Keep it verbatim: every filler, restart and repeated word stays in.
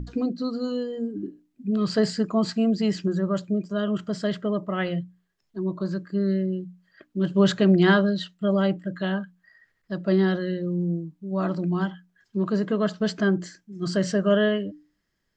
muito de, não sei se conseguimos isso, mas eu gosto muito de dar uns passeios pela praia. É uma coisa que, umas boas caminhadas para lá e para cá, apanhar o, o ar do mar, é uma coisa que eu gosto bastante. Não sei se agora